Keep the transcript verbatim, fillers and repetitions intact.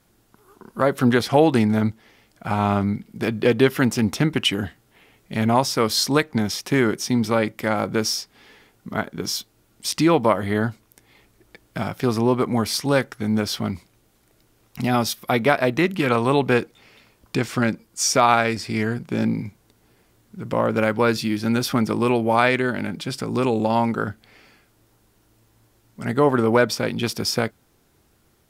right from just holding them, um, a, a difference in temperature and also slickness too. It seems like uh, this my, this steel bar here uh, feels a little bit more slick than this one. Now I got I did get a little bit different size here than the bar that I was using. This one's a little wider and just a little longer. When I go over to the website in just a sec,